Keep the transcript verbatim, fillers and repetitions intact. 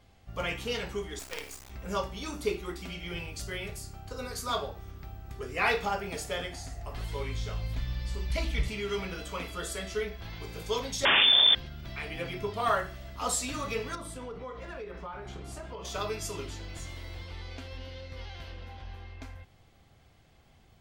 But I can improve your space and help you take your T V viewing experience to the next level with the eye-popping aesthetics of the floating shelf. So take your T V room into the twenty-first century with the floating shelf. I'm E W Papard. I'll see you again real soon with more innovative products from Simple Shelving Solutions.